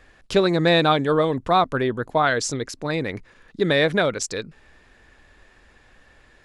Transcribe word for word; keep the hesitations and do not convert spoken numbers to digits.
Killing a man on your own property requires some explaining. You may have noticed it.